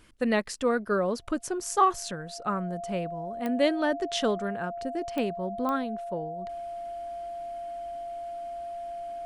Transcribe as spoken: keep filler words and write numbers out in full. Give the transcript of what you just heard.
The next-door girls put some saucers on the table and then led the children up to the table blindfold.